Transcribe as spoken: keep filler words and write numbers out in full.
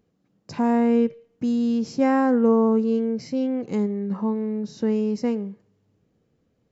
Cai Bixia Low Ing Sing and Hon Sui Sen